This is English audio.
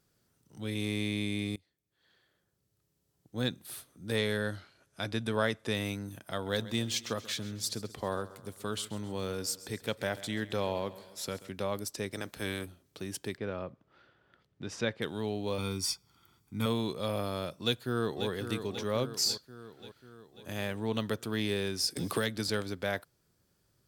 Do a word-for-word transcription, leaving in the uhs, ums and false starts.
We went f- there. I did the right thing. I read the instructions to the park. The first one was pick up after your dog. So if your dog is taking a poo, please pick it up. The second rule was no uh, liquor or liquor, illegal liquor, drugs. Liquor, liquor, liquor, and rule number three is Greg deserves a back.